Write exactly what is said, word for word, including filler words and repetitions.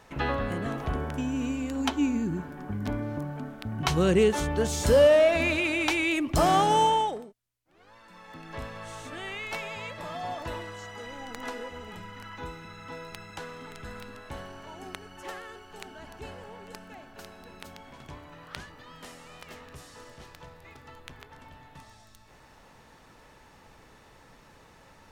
And I feel you, but it's the same old, same old story. Only time gonna heal you, baby.